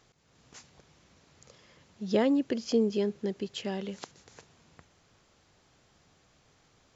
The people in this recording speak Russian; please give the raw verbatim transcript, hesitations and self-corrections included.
я не претендент на печали